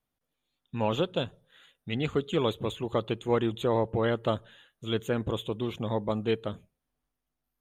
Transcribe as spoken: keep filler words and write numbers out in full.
Можете? Мені хотілось послухати творів цього поета з лицем простодушного бандита.